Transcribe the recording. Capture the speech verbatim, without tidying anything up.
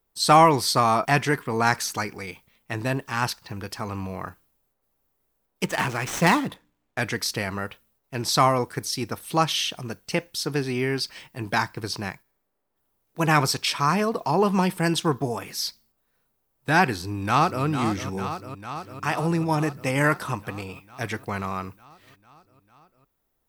Sarl saw Edric relax slightly, and then asked him to tell him more. "It's as I said," Edric stammered, and Sarl could see the flush on the tips of his ears and back of his neck. "When I was a child, all of my friends were boys." "That is not unusual." Not, not, not, I only wanted their company, Edric went on.